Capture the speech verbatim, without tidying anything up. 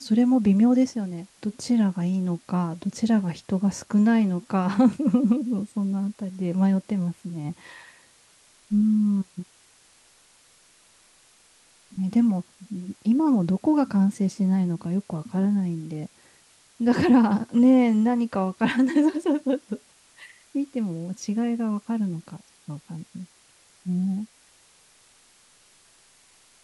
それも微妙ですよね。どちらがいいのか、どちらが人が少ないのかそんなあたりで迷ってますね。うん。ね、でも、今もどこが完成してないのかよくわからないんで、だからね、何かわからない。そうそうそうそう。見ても違いがわかるのか、わかんない。ね